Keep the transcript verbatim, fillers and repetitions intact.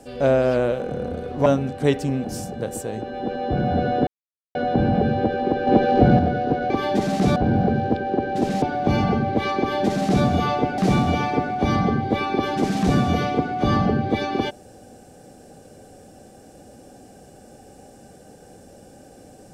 uh, rather than creating, let's say.